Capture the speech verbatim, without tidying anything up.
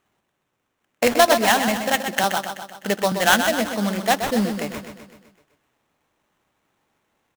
És la variant més practicada, preponderant en les comunitats d'Unite.